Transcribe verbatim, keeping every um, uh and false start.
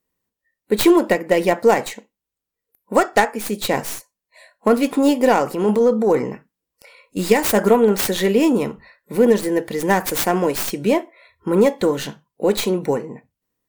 Почему тогда я плачу? Вот так и сейчас. Он ведь не играл, ему было больно. И я с огромным сожалением вынуждена признаться самой себе, мне тоже очень больно.